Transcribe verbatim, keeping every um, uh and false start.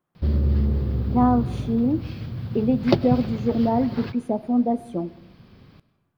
Cao Shi est l'éditeur du journal depuis sa fondation.